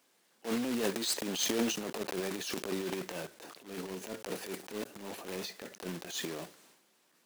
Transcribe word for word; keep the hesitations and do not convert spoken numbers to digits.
On no hi ha distincions no pot haver-hi superioritat. La igualtat perfecta no ofereix cap temptació.